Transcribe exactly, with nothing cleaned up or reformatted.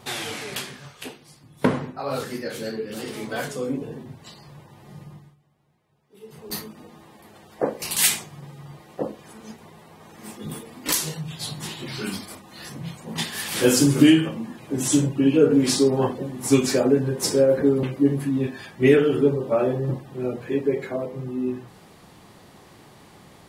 Aber das geht ja schnell mit den richtigen Werkzeugen. Es sind, Bilder, es sind Bilder durch so soziale Netzwerke, irgendwie mehrere Reihen äh, Payback-Karten, die